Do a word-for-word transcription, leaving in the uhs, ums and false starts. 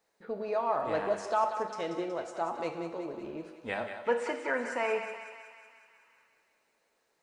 who we are. Yeah. Like, let's stop pretending. Let's stop making believe. Yeah. Let's sit here and say,